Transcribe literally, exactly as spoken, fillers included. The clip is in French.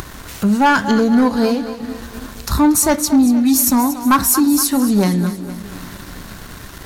vingt Les Norées, trente-sept mille huit cents Marcilly-sur-Vienne.